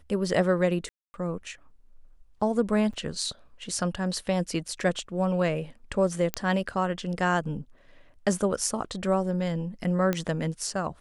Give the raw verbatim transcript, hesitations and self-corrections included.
it was ever ready to approach. All the branches she sometimes fancied stretched one way, towards their tiny cottage and garden, as though it sought to draw them in and merge them in itself.